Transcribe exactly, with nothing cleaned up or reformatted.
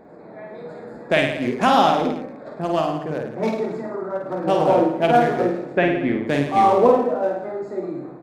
Thank you. Hi. Hello, I'm good. Hello. I'm good. Thank you. Thank you. Uh, what did uh, Gary say to you?